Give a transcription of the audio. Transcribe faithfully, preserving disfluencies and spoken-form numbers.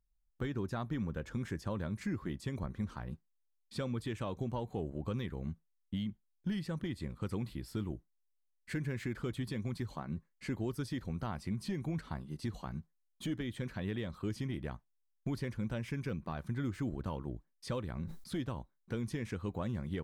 北斗加 B I M 的城市桥梁智慧监管平台。项目介绍共包括五个内容：一、立项背景和总体思路。深圳市特区建工集团是国资系统大型建工产业集团，具备全产业链核心力量，目前承担深圳 百分之六十五 道路、桥梁、隧道等建设和管养业